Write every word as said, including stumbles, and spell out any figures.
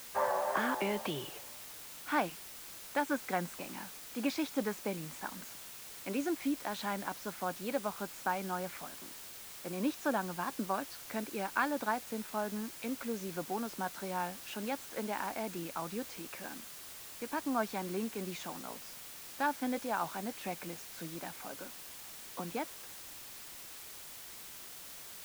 A R D. Hi, das ist Grenzgänger, die Geschichte des Berlin Sounds. In diesem Feed erscheinen ab sofort jede Woche zwei neue Folgen. Wenn ihr nicht so lange warten wollt, könnt ihr alle dreizehn Folgen inklusive Bonusmaterial schon jetzt in der A R D Audiothek hören. Wir packen euch einen Link in die Shownotes. Da findet ihr auch eine Tracklist zu jeder Folge. Und jetzt